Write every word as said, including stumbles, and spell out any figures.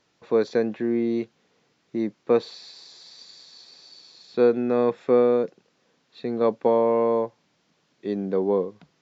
for a century he personified Singapore in the world